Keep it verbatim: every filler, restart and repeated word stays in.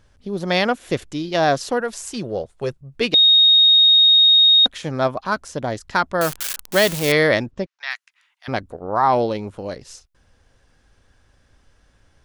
He was a man of fifty, a sort of sea wolf with big production of oxidized copper, red hair and thick neck, and a growling voice.